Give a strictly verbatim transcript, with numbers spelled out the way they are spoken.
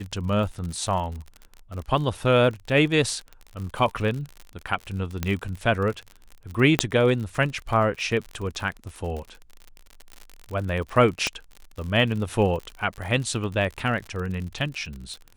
to mirth and song, and upon the third, Davis and Coquelin, the captain of the new Confederate, agreed to go in the French pirate ship to attack the fort. When they approached, the men in the fort, apprehensive of their character and intentions,